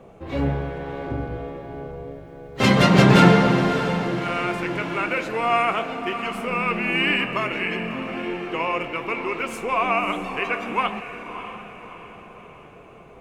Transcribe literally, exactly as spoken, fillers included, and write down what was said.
C'est que plein de joie, et qu'il se vit parer, d'or, de velours, de soie, et de quoi